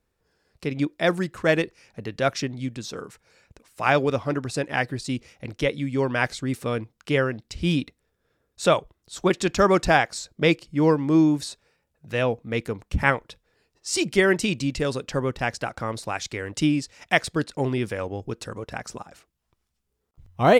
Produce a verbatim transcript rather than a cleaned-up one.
getting you every credit and deduction you deserve. They'll file with one hundred percent accuracy and get you your max refund guaranteed. So, switch to TurboTax. Make your moves. They'll make them count. See guarantee details at TurboTax.com slash guarantees. Experts only available with TurboTax Live. All right,